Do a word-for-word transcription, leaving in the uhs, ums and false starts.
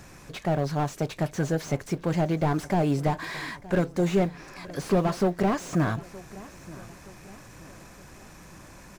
rozhlas tečka cé zet v sekci pořady Dámská jízda, protože slova jsou krásná.